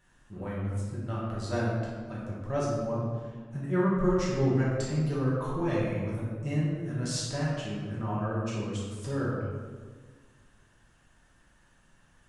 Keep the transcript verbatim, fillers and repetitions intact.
Weymouth's did not present, like the present one, an irreproachable rectangular quay with an inn and a statue in honor of George the Third.